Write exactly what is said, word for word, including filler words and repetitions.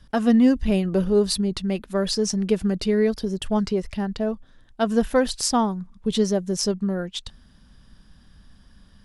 Of a new pain behooves me to make verses and give material to the twentieth canto of the first song, which is of the submerged.